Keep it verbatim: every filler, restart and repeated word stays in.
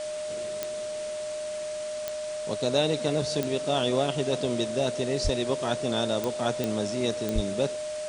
وكذلك نفس البقاع واحدة بالذات ليس لبقعة على بقعة مزية البت